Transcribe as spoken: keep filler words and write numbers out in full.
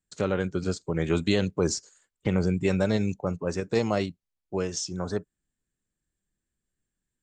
que hablar entonces con ellos bien, pues que nos entiendan en cuanto a ese tema y pues si no se